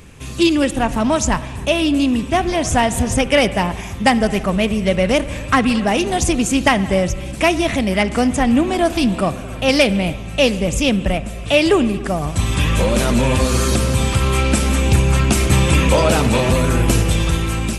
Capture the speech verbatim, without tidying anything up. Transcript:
Y nuestra famosa e inimitable salsa secreta, dando de comer y de beber a bilbaínos y visitantes. Calle General Concha número cinco, el M, el de siempre, el único. Por amor, por amor.